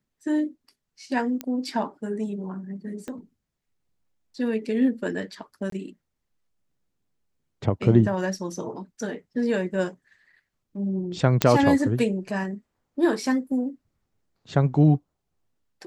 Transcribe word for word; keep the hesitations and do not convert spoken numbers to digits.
是香菇巧克力吗？还是什么？就一个日本的巧克力。诶，巧克力，你知道我在说什么吗？对，就是有一个，嗯，香蕉下面是巧克力，饼干，没有香菇。香菇，